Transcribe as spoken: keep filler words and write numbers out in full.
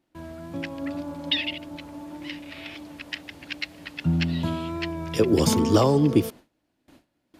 It wasn't long before